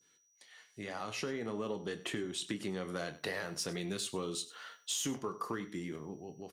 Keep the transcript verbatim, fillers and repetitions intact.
Yeah, I'll show you in a little bit too. Speaking of that dance, I mean, this was super creepy. We'll, we'll